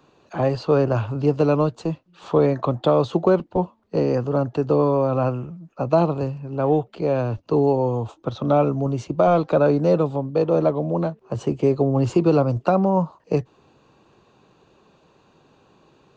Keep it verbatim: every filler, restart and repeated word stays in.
A eso de las diez de la noche fue encontrado su cuerpo. Eh, durante toda la, la tarde la búsqueda estuvo personal municipal, carabineros, bomberos de la comuna. Así que como municipio lamentamos